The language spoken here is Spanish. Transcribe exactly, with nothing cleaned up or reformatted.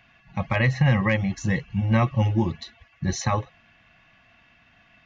Aparece en el remix de "Knock on Wood" de South.